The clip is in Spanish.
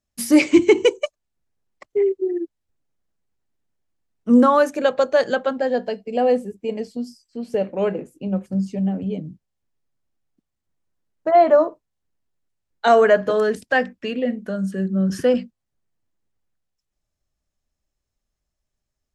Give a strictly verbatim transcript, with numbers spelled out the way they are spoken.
Sí. No, es que la, pata- la pantalla táctil a veces tiene sus, sus errores y no funciona bien. Pero ahora todo es táctil, entonces no sé.